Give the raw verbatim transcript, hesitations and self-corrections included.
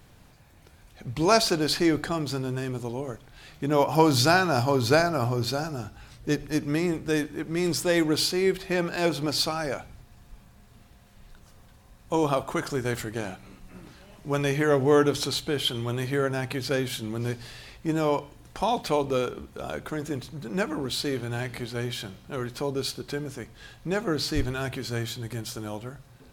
Blessed is he who comes in the name of the Lord. You know, Hosanna, Hosanna, Hosanna. It, it, mean, they, it means they received him as Messiah. Oh, how quickly they forget. When they hear a word of suspicion, when they hear an accusation, when they, you know, Paul told the uh, Corinthians, never receive an accusation. Or he told this to Timothy, never receive an accusation against an elder.